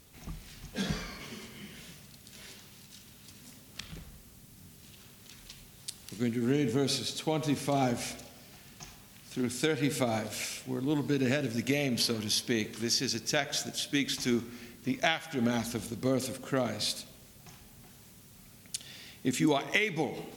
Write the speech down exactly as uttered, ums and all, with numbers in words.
We're going to read verses twenty-five through thirty-five. We're a little bit ahead of the game, so to speak. This is a text that speaks to the aftermath of the birth of Christ. If you are able,